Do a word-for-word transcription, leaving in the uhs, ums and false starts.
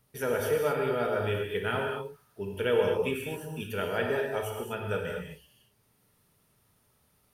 Des de la seva arribada a Birkenau contreu el tifus i treballa als comandaments.